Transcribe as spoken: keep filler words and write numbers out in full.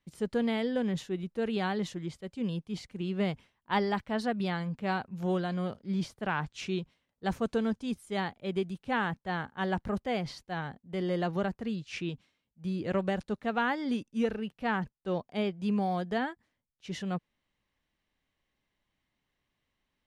Pizzotonello nel suo editoriale sugli Stati Uniti scrive: alla Casa Bianca volano gli stracci. La fotonotizia è dedicata alla protesta delle lavoratrici di Roberto Cavalli, il ricatto è di moda, ci sono